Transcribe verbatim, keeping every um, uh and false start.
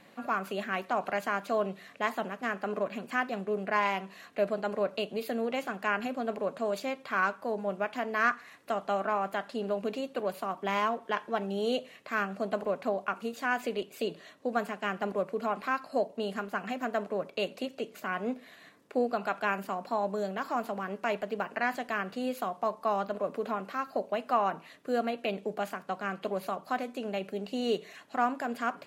ความเสียหายต่อประชาชนและสำนักงานตำรวจแห่งชาติอย่างรุนแรงโดยพลตำรวจเอกวิษณุได้สั่งการให้พลตำรวจโทเชษฐาโกมลวัฒนะจตร.จัดทีมลงพื้นที่ตรวจสอบแล้วและวันนี้ทางพลตำรวจโทอภิชาติสิริสิทธิ์ผู้บัญชาการตำรวจภูธรภาคหกมีคำสั่งให้พันตำรวจเอกทิติสันผู้กำกับการสภ.เมืองนครสวรรค์ไปปฏิบัติราชการที่สปก.ตำรวจภูธรภาคหกไว้ก่อนเพื่อไม่เป็นอุปสรรคต่อการตรวจสอบข้อเท็จจริงในพื้นที่พร้อมกำชับ